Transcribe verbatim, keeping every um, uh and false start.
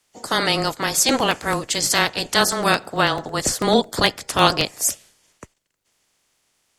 Shortcoming of my simple approach is that it doesn't work well with small click targets.